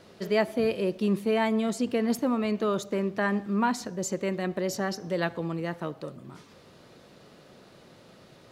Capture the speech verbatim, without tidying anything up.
Desde hace eh, quince años y que en este momento ostentan más de setenta empresas de la comunidad autónoma.